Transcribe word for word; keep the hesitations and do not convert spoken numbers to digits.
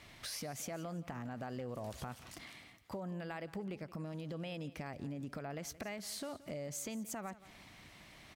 Russia si allontana dall'Europa, con la Repubblica come ogni domenica in edicola all'Espresso, eh, senza vaccini.